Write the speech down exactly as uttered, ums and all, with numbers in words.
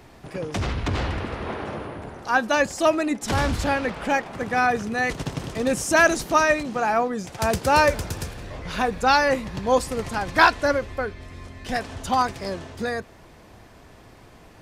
Because I've died so many times trying to crack the guy's neck, and it's satisfying, but I always, I die, I die most of the time. God damn it, Bert. Can't talk and play it.